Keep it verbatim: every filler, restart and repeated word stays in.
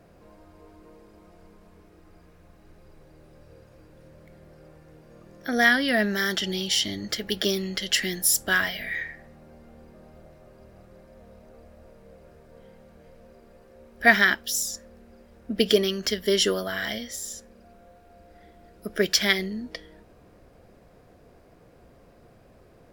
Allow your imagination to begin to transpire. Perhaps beginning to visualize or pretend